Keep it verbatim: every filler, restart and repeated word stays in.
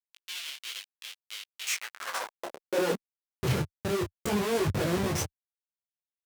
Pero también tenemos